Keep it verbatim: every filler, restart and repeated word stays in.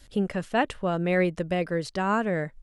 Hinkafetwa married the beggar's daughter.